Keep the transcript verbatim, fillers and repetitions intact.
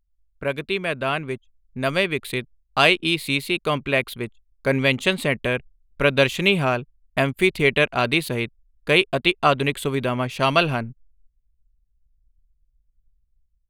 ਪ੍ਰਗਤੀ ਮੈਦਾਨ ਵਿੱਚ ਨਵੇਂ ਵਿਕਸਿਤ ਆਈ ਈ ਸੀ ਸੀ ਕੰਪਲੈਕਸ ਵਿੱਚ ਕਨਵੈਨਸ਼ਨ ਸੈਂਟਰ, ਪ੍ਰਦਰਸ਼ਨੀ ਹਾਲ, ਐਂਫੀਥਿਏਟਰ ਆਦਿ ਸਹਿਤ ਕਈ ਅਤਿ ਆਧੁਨਿਕ ਸੁਵਿਧਾਵਾਂ ਸ਼ਾਮਲ ਹਨ।